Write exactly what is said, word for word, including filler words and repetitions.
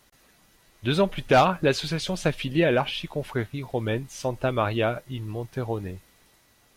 Deux ans plus tard, l'association s'affilie à l'Archiconfrérie romaine Santa Maria in Monterone.